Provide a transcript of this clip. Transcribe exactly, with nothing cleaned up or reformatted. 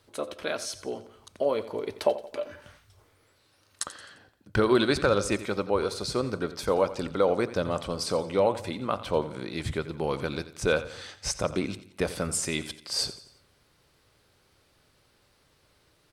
satt press på A I K i toppen. På Ullevi spelades I F K Göteborg Östersund. Det blev två ett till Blåvitt. Den matchen såg jag. Fin match av I F K Göteborg. Väldigt eh, stabilt defensivt.